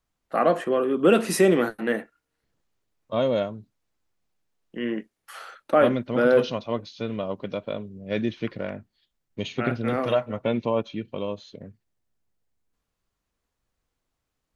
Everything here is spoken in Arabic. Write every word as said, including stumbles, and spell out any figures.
تعرفش برضه بيقول لك في سينما هناك. ايوه يا عم. امم. فاهم، طيب انت ممكن ب... تخش مع اصحابك السينما او كده، فاهم؟ هي دي الفكره يعني. مش فكره ان انت رايح آه. مكان تقعد فيه خلاص يعني.